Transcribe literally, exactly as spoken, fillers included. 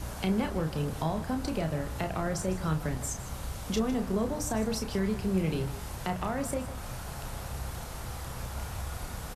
and networking all come together at R S A Conference. Join a global cybersecurity community at R S A